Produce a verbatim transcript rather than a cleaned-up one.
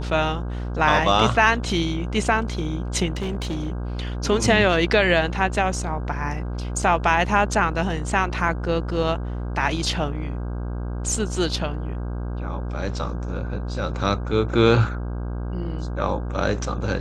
分。来，第三题，第三题，请听题。从前有一个人，他叫小白，小白他长得很像他哥哥，打一成语，四字成语。小白长得很像他哥哥，嗯，小白长得很